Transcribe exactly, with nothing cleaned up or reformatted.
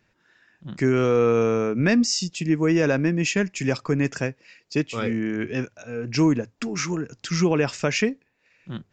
mmh. que euh, même si tu les voyais à la même échelle, tu les reconnaîtrais. Tu sais, tu, ouais. euh, Joe, il a toujours, toujours l'air fâché. Mmh.